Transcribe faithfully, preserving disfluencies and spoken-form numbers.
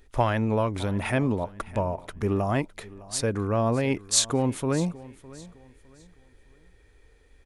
"Pine logs and hemlock bark belike," said Raleigh scornfully.